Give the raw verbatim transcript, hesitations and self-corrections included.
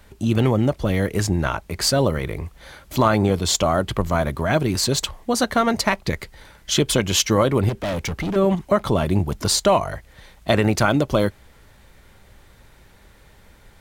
even when the player is not accelerating. Flying near the star to provide a gravity assist was a common tactic. Ships are destroyed when hit by a torpedo or colliding with the star. At any time, the player